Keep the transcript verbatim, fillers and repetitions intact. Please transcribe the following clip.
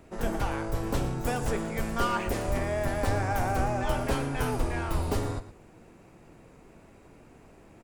Felt sick in my head. No, no, no, no.